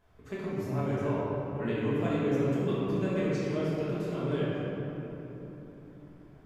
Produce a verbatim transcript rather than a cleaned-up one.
페이커 구성하면서 원래 유로파리그에서 좀 더 높은 단계로 진입할 수 있던 토트넘을